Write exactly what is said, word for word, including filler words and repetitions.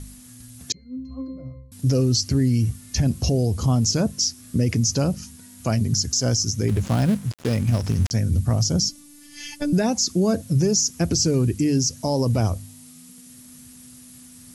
to talk about those three tentpole concepts: making stuff, finding success as they define it, staying healthy and sane in the process. And that's what this episode is all about.